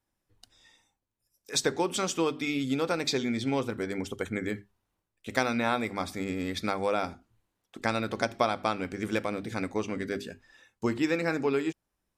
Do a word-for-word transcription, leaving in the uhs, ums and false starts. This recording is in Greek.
στεκόντουσαν στο ότι γινόταν εξελληνισμός, ρε παιδί μου, στο παιχνίδι και κάνανε άνοιγμα στη, στην αγορά. Κάνανε το κάτι παραπάνω επειδή βλέπανε ότι είχαν κόσμο και τέτοια. Που εκεί δεν είχαν υπολογίσει